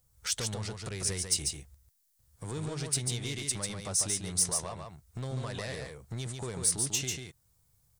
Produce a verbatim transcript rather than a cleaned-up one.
что может произойти. Вы можете не верить моим последним словам, но умоляю, ни в коем случае